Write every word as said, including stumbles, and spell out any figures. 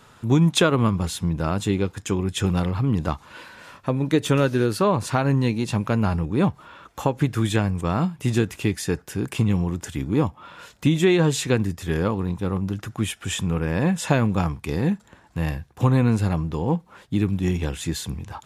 문자로만 받습니다. 저희가 그쪽으로 전화를 합니다. 한 분께 전화드려서 사는 얘기 잠깐 나누고요. 커피 두 잔과 디저트 케이크 세트 기념으로 드리고요. 디제이 할 시간도 드려요. 그러니까 여러분들 듣고 싶으신 노래 사연과 함께 네, 보내는 사람도 이름도 얘기할 수 있습니다.